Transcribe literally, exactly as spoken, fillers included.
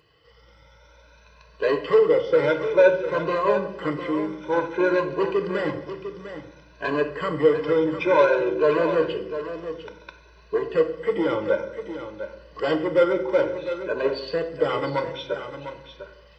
They told us they had fled from their own country for fear of wicked men, and had come here to enjoy their religion. We took pity on them, granted their request, and they sat down amongst them.